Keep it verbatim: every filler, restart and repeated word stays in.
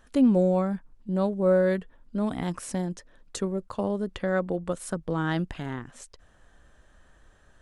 Nothing more, no word, no accent to recall the terrible but sublime past.